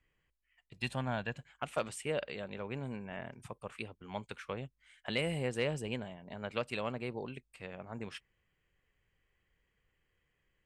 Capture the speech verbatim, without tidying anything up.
اديته انا داتا عارفه، بس هي يعني لو جينا ن- نفكر فيها بالمنطق شويه، هنلاقيها هي زيها زينا. يعني انا دلوقتي لو انا جاي بقول لك آه، انا عندي مشكله